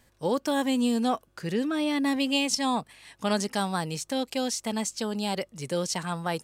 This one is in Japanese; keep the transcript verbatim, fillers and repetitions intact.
オートアベニューの車屋ナビゲーション。この時間は西東京市田無町にある自動車販売